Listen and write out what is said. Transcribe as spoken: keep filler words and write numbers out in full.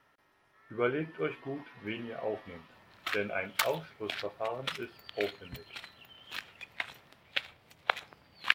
Überlegt euch gut, wen ihr aufnehmt, denn ein Ausschlussverfahren ist aufwendig.